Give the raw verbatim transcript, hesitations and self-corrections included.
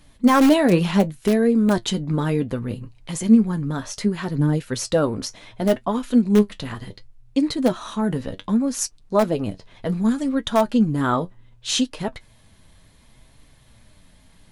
Now Mary had very much admired the ring, as anyone must who had an eye for stones, and had often looked at it, into the heart of it, almost loving it, and while they were talking now, she kept